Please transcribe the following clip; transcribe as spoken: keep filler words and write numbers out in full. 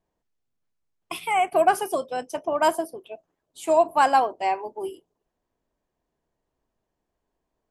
है, थोड़ा सा सोचो, अच्छा थोड़ा सा सोचो। शॉप वाला होता है वो कोई।